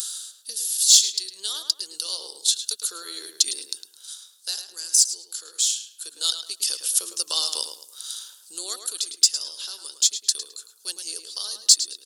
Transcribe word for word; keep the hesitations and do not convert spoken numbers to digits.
If she did not indulge, the courier did. That rascal Kirsch could not be kept from the bottle, nor could he tell how much he took when he applied to it.